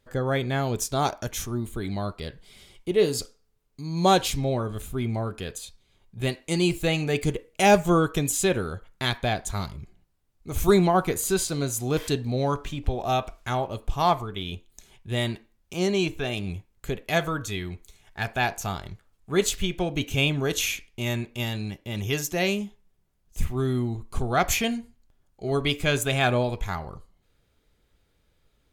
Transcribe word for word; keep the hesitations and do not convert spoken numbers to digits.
right now, it's not a true free market. It is much more of a free market than anything they could ever consider at that time. The free market system has lifted more people up out of poverty than anything could ever do at that time. Rich people became rich in, in, in his day through corruption or because they had all the power.